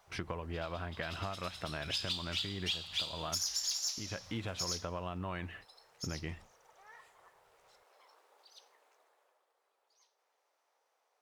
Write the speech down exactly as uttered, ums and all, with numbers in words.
psykologiaa vähänkään harrastaneelle semmoinen fiilis, että tavallaan isä, isäs oli tavallaan noin jotenkin